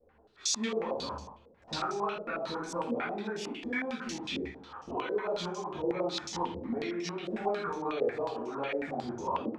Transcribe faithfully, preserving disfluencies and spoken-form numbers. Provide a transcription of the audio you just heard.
신용버터, 장관 땅굴에서 맛있는 식물김치, 월가 전국 동강식품, 매일 중 생활 건강에서 온라인 상품권,